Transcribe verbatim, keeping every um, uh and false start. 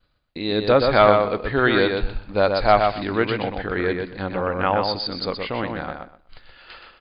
it does have a period that's half the original period, and our analysis ends up showing that.